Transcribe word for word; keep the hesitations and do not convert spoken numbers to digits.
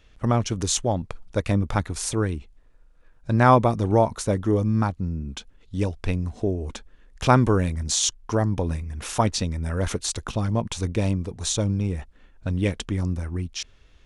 From out of the swamp there came a pack of three, and now about the rocks there grew a maddened, yelping horde, clambering and scrambling and fighting in their efforts to climb up to the game that was so near and yet beyond their reach.